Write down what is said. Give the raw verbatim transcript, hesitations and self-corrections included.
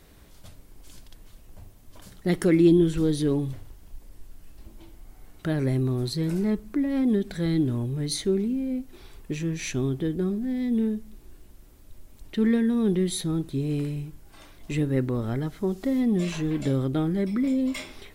La colline aux oiseaux. Par la Manzelle pleine, traînant mes souliers, je chante dans l'aine. Tout le long du sentier, je vais boire à la fontaine, je dors dans les blés.